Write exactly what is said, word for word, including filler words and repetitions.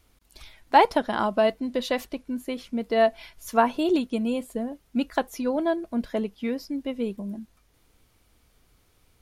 Weitere Arbeiten beschäftigten sich mit der Swahili-Genese, Migrationen und religiösen Bewegungen.